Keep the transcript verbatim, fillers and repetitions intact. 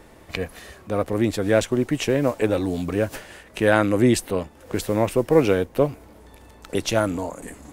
dalla provincia di Ascoli Piceno e dall'Umbria, che hanno visto questo nostro progetto e ci hanno